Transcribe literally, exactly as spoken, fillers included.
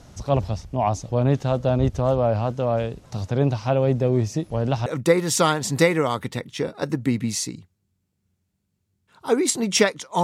of data science and data architecture at the B B C. I recently checked on